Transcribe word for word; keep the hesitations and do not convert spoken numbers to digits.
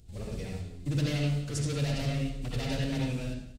വളർത്തുകയാണ്. ഇത് തന്നെയാണ് ക്രിസ്തുവിന്റെ രാജാവിനെ മറ്റു രാജാക്കന്മാരിൽ നിന്ന്